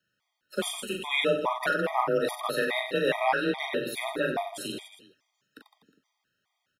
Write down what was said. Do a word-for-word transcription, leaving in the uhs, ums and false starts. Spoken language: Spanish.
Fue sustituido por Carlos Flores, procedente de Radio y Televisión de Andalucía.